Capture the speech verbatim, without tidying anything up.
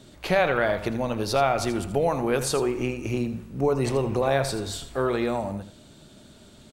cataract in one of his eyes he was born with, so he, he, he wore these little glasses early on.